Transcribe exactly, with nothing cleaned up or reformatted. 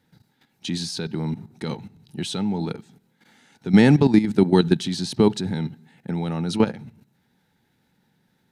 Jesus said to him, "Go, your son will live." The man believed the word that Jesus spoke to him and went on his way.